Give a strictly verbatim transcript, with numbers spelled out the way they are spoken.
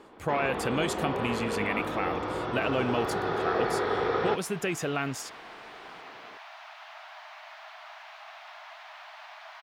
Prior to most companies using any cloud, let alone multiple clouds, what was the data landscape?